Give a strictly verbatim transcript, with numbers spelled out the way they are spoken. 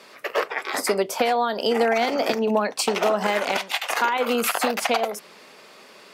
So you have a tail on either end, and you want to go ahead and tie these two tails.